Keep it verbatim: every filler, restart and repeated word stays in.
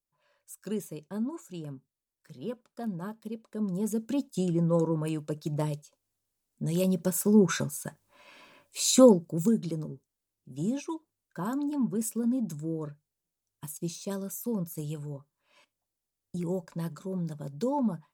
С крысой Ануфрием крепко-накрепко мне запретили нору мою покидать. Но я не послушался. В щелку выглянул. Вижу, камнем высланный двор. Освещало солнце его. И окна огромного дома